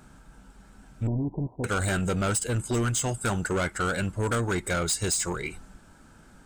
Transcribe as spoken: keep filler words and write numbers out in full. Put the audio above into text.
Many consider him the most influential film director in Puerto Rico's history.